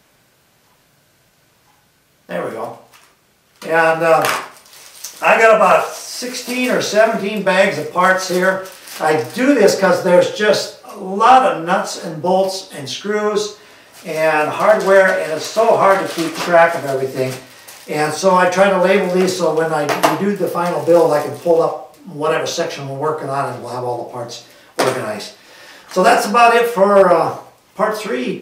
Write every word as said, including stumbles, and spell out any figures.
There we go. And uh, I got about sixteen or seventeen bags of parts here. I do this because there's just a lot of nuts and bolts and screws and hardware, and it's so hard to keep track of everything. And so I try to label these so when I do the final build, I can pull up whatever section we're working on and we'll have all the parts organized. So that's about it for uh, part three.